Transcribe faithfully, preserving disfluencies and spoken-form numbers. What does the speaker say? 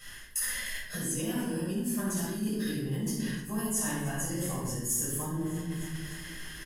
Reserve-Infanterie-Regiment, wo er zeitweise der Vorgesetzte von